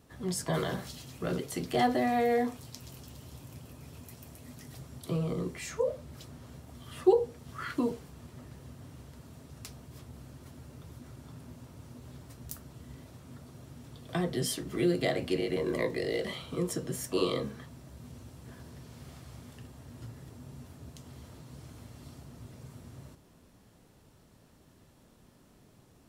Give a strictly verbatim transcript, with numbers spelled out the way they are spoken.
I'm just gonna rub it together and swoop, swoop, swoop. I just really got to get it in there good into the skin.